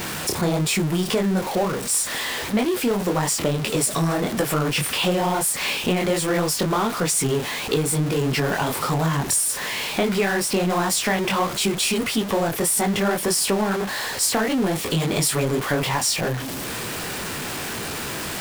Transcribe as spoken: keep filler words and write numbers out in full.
plan to weaken the courts. Many feel the West Bank is on the verge of chaos and Israel's democracy is in danger of collapse. N P R's Daniel Estrin talked to two people at the center of the storm, starting with an Israeli protester.